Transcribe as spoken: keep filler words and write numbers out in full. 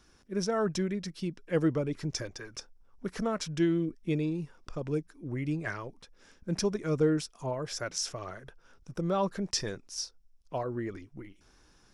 It is our duty to keep everybody contented. We cannot do any public weeding out until the others are satisfied that the malcontents are really we.